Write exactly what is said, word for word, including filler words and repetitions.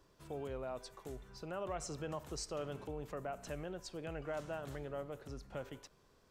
before we allow it to cool. So now the rice has been off the stove and cooling for about ten minutes, we're going to grab that and bring it over because it's perfect.